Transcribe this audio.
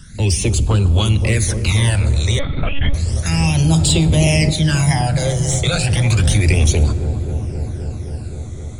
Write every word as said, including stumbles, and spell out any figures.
Oh, six point one F M. Oh, not too bad. You know how it is. You know, I should get into the Q E thing.